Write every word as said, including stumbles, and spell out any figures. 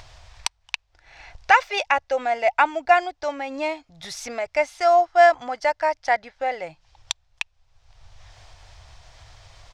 Tafi atome le amuganu tome nye du si me kesewo ƒe modzaka tsaɖiƒe le.